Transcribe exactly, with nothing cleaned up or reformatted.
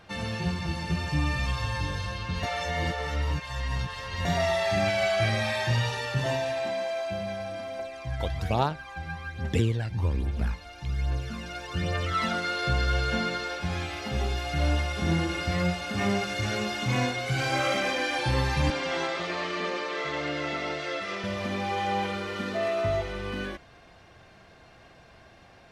Dva bela goluba.